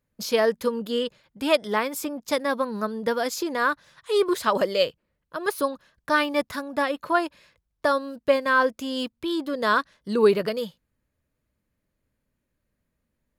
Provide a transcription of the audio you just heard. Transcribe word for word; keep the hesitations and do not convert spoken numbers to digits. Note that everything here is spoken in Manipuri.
ꯁꯦꯜ ꯊꯨꯝꯒꯤ ꯗꯦꯗꯂꯥꯏꯟꯁꯤꯡ ꯆꯠꯅꯕ ꯉꯝꯗꯕ ꯑꯁꯤꯅ ꯑꯩꯕꯨ ꯁꯥꯎꯍꯜꯂꯦ, ꯑꯃꯁꯨꯡ ꯀꯥꯏꯅꯊꯪꯗ ꯑꯩꯈꯣꯏ ꯇꯝ ꯄꯦꯅꯥꯜꯇꯤ ꯄꯤꯗꯨꯅ ꯂꯣꯏꯔꯒꯅꯤ꯫